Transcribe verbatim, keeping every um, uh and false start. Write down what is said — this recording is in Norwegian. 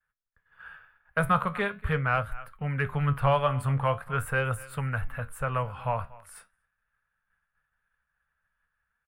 Jeg snakker ikke primært om de kommentarene som karakteriseres som netthets eller hat.